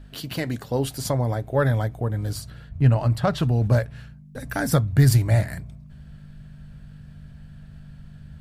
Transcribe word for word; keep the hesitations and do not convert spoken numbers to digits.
he can't be close to someone like Gordon. Like Gordon is, you know, untouchable, but that guy's a busy man.